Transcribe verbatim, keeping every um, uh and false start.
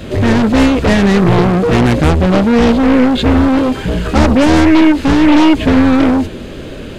Can't be anymore in a couple of reasons. A brand new family true.